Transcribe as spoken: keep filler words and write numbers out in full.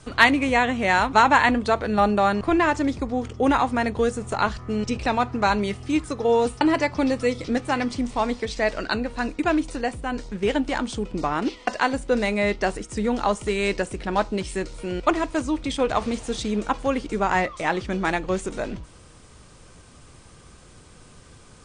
Einige Jahre her, war bei einem Job in London. Kunde hatte mich gebucht, ohne auf meine Größe zu achten. Die Klamotten waren mir viel zu groß. Dann hat der Kunde sich mit seinem Team vor mich gestellt und angefangen, über mich zu lästern, während wir am Shooten waren. Hat alles bemängelt, dass ich zu jung aussehe, dass die Klamotten nicht sitzen und hat versucht, die Schuld auf mich zu schieben, obwohl ich überall ehrlich mit meiner Größe bin.